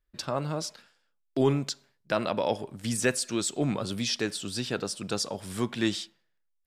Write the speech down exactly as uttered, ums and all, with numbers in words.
getan hast und dann aber auch, wie setzt du es um? Also wie stellst du sicher, dass du das auch wirklich